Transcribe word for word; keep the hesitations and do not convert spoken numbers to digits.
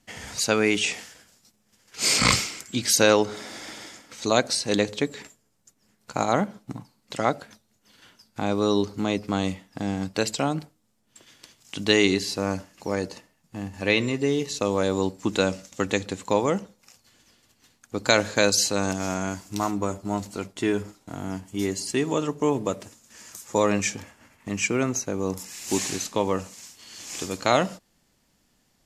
Savage X L Flux electric car, truck. I will make my uh, test run. Today is uh, quite a rainy day, so I will put a protective cover. The car has uh, Mamba Monster two uh, E S C waterproof, but for ins insurance I will put this cover to the car.